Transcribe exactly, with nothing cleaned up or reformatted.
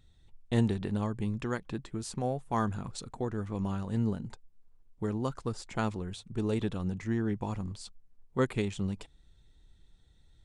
ended in our being directed to a small farmhouse a quarter of a mile inland, where luckless travellers belated on the dreary bottoms were occasionally